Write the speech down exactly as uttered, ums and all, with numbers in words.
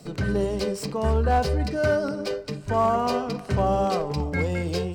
The place called Africa, far, far away.